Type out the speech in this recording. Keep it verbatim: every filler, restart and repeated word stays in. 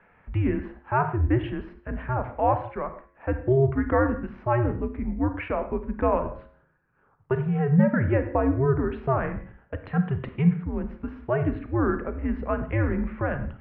Diaz, half ambitious and half awestruck, had old regarded the silent-looking workshop of the gods, but he had never yet by word or sign attempted to influence the slightest word of his unerring friend.